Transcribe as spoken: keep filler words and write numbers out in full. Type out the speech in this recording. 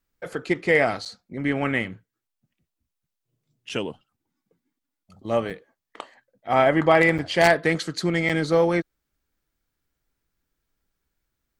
For Kid Chaos, give me one name. Chilla. Love it. Uh, everybody in the chat, thanks for tuning in as always.